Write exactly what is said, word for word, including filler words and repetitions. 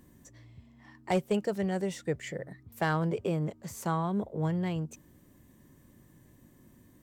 I think of another scripture found in Psalm one nineteen.